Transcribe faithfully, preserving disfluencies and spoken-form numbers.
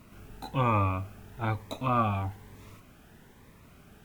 ቋ አቋ